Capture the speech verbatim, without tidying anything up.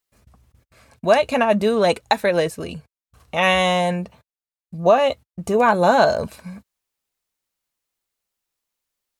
What can I do like effortlessly? And what do I love?